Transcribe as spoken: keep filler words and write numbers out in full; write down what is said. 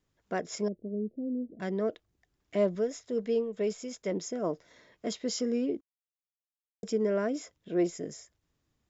But Singaporean Chinese are not averse to being racist themselves, especially marginalised races.